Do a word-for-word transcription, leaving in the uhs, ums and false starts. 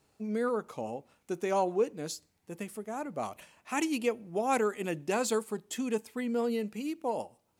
miracle that they all witnessed that they forgot about. How do you get water in a desert for two to three million people?